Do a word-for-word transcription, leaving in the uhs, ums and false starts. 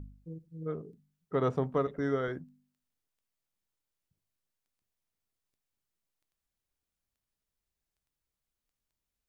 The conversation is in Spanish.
No, corazón partido ahí.